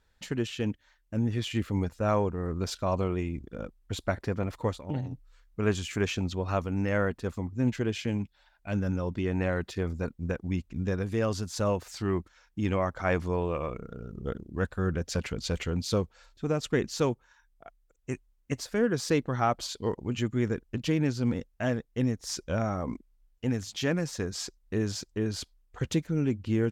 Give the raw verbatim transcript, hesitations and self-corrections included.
tradition and the history from without, or the scholarly uh, perspective. And of course, all mm-hmm. religious traditions will have a narrative from within tradition, and then there'll be a narrative that that we that avails itself through, you know, archival uh, record, et cetera, et cetera. And so, so that's great. So, it it's fair to say, perhaps, or would you agree that Jainism, in, in its um, in its genesis, is is particularly geared